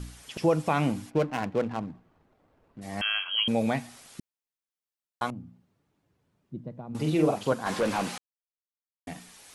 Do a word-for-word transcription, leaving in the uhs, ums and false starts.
ชวนฟังชวนอ่านชวนทำนะงงไหมฟังกิจกรรมที่ชื่อว่าชวนอ่านชวนทำ